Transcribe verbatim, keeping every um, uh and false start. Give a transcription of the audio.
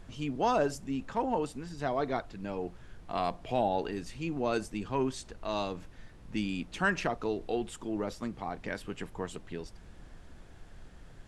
He was the co-host, and this is how I got to know uh, Paul, is he was the host of the Turnchuckle Old School Wrestling Podcast, which, of course, appeals